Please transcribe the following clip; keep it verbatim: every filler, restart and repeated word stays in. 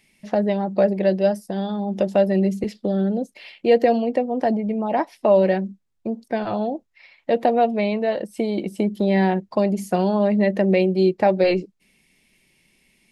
fazer uma pós-graduação, estou fazendo esses planos e eu tenho muita vontade de morar fora. Então, eu estava vendo se, se tinha condições, né, também de talvez